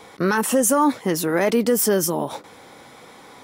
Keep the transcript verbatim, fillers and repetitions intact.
My fizzle is ready to sizzle.